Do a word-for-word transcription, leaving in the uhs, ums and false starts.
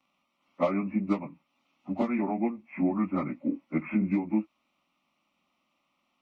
라이언 팀장은 북한에 여러 번 지원을 제안했고 백신 지원도